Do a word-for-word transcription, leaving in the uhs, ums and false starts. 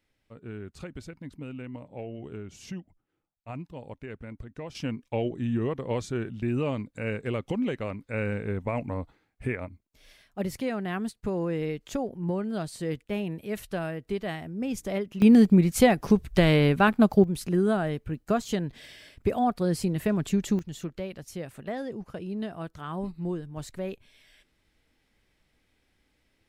øh, tre besætningsmedlemmer og øh, syv andre, og deriblandt Prigozhin, og i øvrigt også lederen af, eller grundlæggeren af øh, Wagner-hæren. Og det sker jo nærmest på øh, to måneders øh, dagen efter det, der mest af alt lignede et militærkup, da Wagner-gruppens leder øh, Prigozhin beordrede sine femogtyve tusind soldater til at forlade Ukraine og drage mod Moskva.